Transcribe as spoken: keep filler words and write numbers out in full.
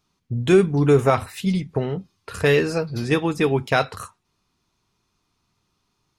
deux boulevard Philippon, treize, zéro zéro quatre